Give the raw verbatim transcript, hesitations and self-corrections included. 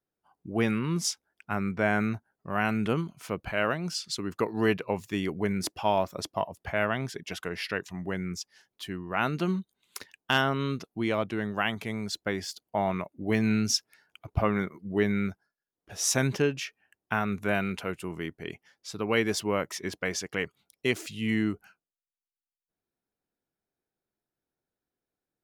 wins, and then random for pairings. So we've got rid of the wins path as part of pairings. It just goes straight from wins to random. And we are doing rankings based on wins, opponent win percentage, and then total V P. So the way this works is basically if you